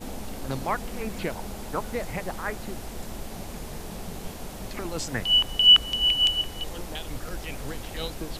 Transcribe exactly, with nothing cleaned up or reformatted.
and the Mark Kane channel. Don't forget, head to iTunes. Thanks for listening. Adam Kirk and Rich Jones this